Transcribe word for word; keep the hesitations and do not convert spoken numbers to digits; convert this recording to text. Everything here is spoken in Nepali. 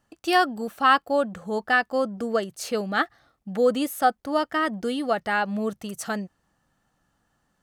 दैत्य गुफाको ढोकाको दुवै छेउमा बोधिसत्वका दुईवटा मूर्ति छन्।